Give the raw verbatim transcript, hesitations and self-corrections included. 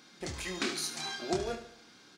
computers ruling